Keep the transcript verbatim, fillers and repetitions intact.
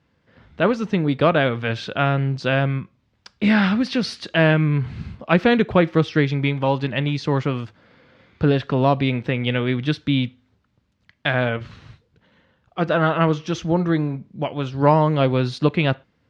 that was the thing we got out of it. And um, yeah, I was just, um, I found it quite frustrating being involved in any sort of political lobbying thing. You know, it would just be, uh, and I was just wondering what was wrong. I was looking at